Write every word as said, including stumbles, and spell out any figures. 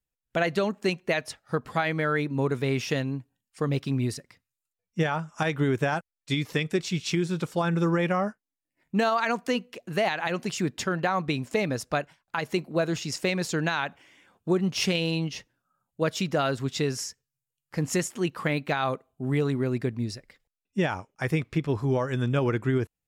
but I don't think that's her primary motivation for making music. Yeah, I agree with that. Do you think that she chooses to fly under the radar? No, I don't think that. I don't think she would turn down being famous, but I think whether she's famous or not wouldn't change what she does, which is consistently crank out really, really good music. Yeah, I think people who are in the know would agree with